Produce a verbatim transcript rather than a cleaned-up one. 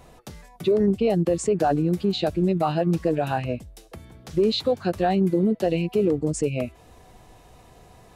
जो उनके अंदर से गालियों की शक्ल में बाहर निकल रहा है। देश को खतरा इन दोनों तरह के लोगों से है।